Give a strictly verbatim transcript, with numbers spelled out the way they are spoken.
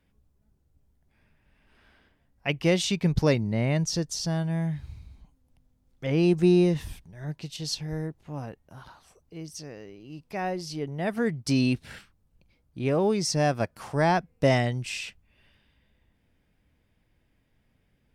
I guess she can play Nance at center. Maybe if Nurkic is hurt, but uh, it's uh, you guys, you're never deep. You always have a crap bench.